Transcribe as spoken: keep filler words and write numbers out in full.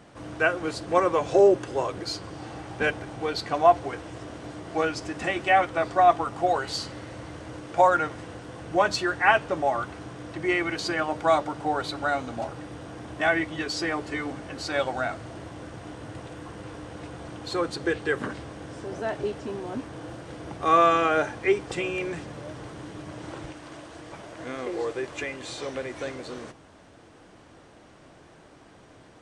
That was one of the hole plugs that was come up with, was to take out the proper course part of, once you're at the mark, to be able to sail a proper course around the mark. Now you can just sail to and sail around. So it's a bit different. So is that eighteen one? Uh, eighteen. Oh, or they've changed so many things. And